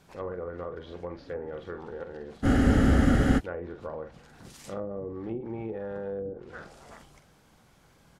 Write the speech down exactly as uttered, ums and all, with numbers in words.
Oh wait, no, they're not. There's just one standing on a certain. Yeah, there he is. Nah, he's a crawler. Um, meet me at.